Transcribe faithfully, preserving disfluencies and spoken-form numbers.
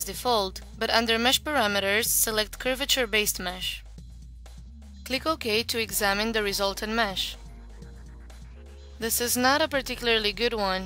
default, but under Mesh Parameters, select Curvature-Based Mesh. Click OK to examine the resultant mesh. This is not a particularly good one,